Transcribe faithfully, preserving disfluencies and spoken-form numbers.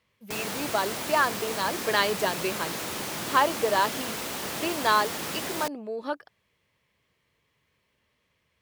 ਵੇਰਵੇ ਵੱਲ ਧਿਆਨ ਦੇ ਨਾਲ ਬਣਾਏ ਜਾਂਦੇ ਹਨ। ਹਰ ਗਰਾਹੀ ਦੇ ਨਾਲ ਇੱਕ ਮਨਮੋਹਕ